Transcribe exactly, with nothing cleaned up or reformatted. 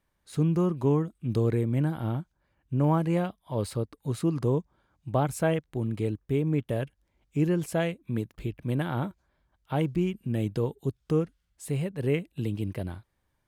ᱥᱩᱱᱫᱚᱨᱜᱚᱲ ᱫᱚ ᱨᱮ ᱢᱮᱱᱟᱜᱼᱟ ᱾ ᱱᱚᱣᱟ ᱨᱮᱭᱟᱜ ᱚᱣᱥᱚᱛ ᱩᱥᱩᱞ ᱫᱚ ᱵᱟᱨᱥᱟᱭ ᱯᱩᱱᱜᱮᱞ ᱯᱮ ᱢᱤᱴᱟᱨ (ᱤᱨᱟᱹᱞᱥᱟᱭ ᱢᱤᱛ ᱯᱷᱤᱴ) ᱢᱮᱱᱟᱜᱼᱟ ᱾ ᱟᱭᱵᱤ ᱱᱟᱹᱭ ᱫᱚ ᱩᱛᱛᱚᱨ ᱥᱮᱦᱮᱫ ᱨᱮ ᱞᱤᱸᱜᱤᱱ ᱠᱟᱱᱟ ᱾